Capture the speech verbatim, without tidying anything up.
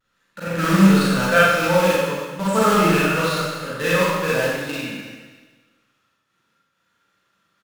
recluidos en la cárcel Moreto no fueron libertados hasta febrero del año siguiente.